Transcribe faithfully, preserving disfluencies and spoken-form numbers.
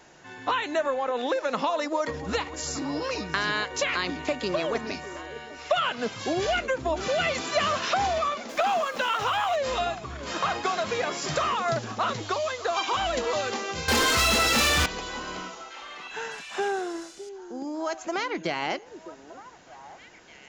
I never want to live in Hollywood. That's sleazy. Uh, I'm taking you with me. Fun! Wonderful place! Yahoo! I'm going to Hollywood! I'm going to be a star! I'm going to Hollywood! What's the matter, Dad?